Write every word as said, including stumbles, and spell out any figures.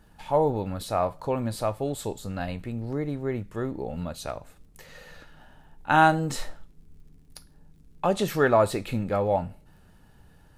horrible on myself, calling myself all sorts of names, being really, really brutal on myself. And I just realised it couldn't go on.